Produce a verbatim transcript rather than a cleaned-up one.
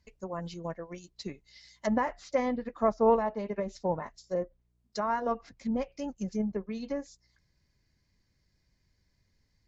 pick the ones you want to read to. And that's standard across all our database formats. The dialog for connecting is in the readers.